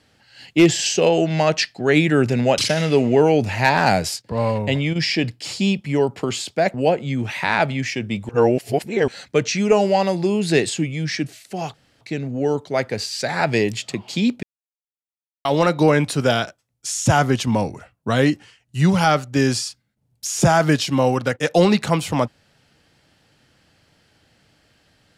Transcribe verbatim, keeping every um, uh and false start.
is so much greater than what center of the world has. Bro. And you should keep your perspective. What you have, you should be grateful for, but you don't want to lose it. So you should fucking work like a savage to keep it. I want to go into that savage mode, right? You have this savage mode that it only comes from a